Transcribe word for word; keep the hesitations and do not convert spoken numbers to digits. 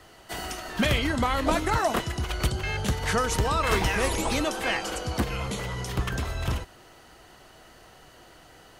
Man, you're marrying my girl. Curse lottery pick in effect.